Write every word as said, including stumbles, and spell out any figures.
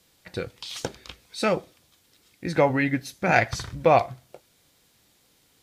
So, he's got really good specs, but